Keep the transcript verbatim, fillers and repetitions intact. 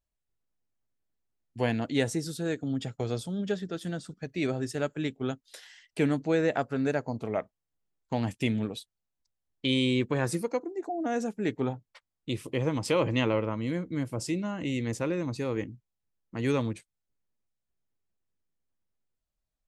Bueno, y así sucede con muchas cosas. Son muchas situaciones subjetivas, dice la película, que uno puede aprender a controlar con estímulos. Y pues así fue que aprendí con una de esas películas. Y fu- es demasiado genial, la verdad. A mí me, me fascina y me sale demasiado bien. Me ayuda mucho.